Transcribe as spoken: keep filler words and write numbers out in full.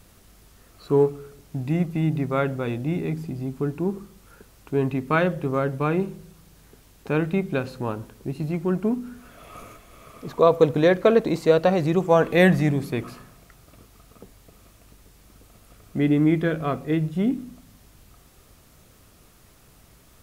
So dp divided by dx is equal to twenty-five divided by thirty plus one, which is equal to, इसको आप calculate कर ले तो इससे आता है zero point eight zero six millimetre of H G